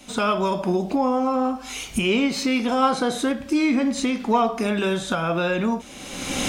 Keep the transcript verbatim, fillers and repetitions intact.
Savoir pourquoi, et c'est grâce à ce petit je ne sais quoi qu'elles le savent nous.